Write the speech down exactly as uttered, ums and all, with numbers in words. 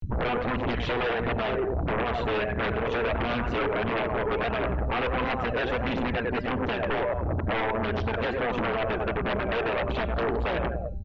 Francuzi przeleje tutaj właśnie drużyna Francji obroniła chłopy medal, ale Polacy też odnieśli ten sukces, bo po czterdziestu ośmiu latach zdobywamy medal w siatkówce.